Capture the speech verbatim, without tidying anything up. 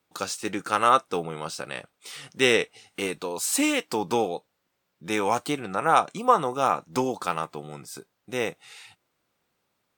化してるかなと思いましたね。で、えっと、静と動で分けるなら、今のが動かなと思うんです。で、